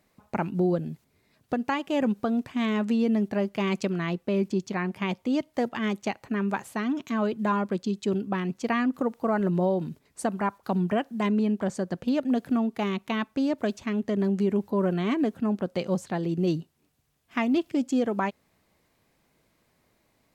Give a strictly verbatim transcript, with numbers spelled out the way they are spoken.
ប្រាំបួនប៉ុន្តែគេរំពឹងថាវានឹងត្រូវការចំណាយពេលជាច្រើនខែទៀតទើបអាចចាក់ថ្នាំវ៉ាក់សាំងឲ្យដល់ប្រជាជនបានច្រើនគ្រប់គ្រាន់ល្មមសម្រាប់កម្រិតដែលមានប្រសិទ្ធភាពនៅក្នុងការការពារប្រឆាំងទៅនឹងវីរុសកូវីដ -នៅក្នុងប្រទេសអូស្ត្រាលីនេះហើយនេះគឺជារបាយ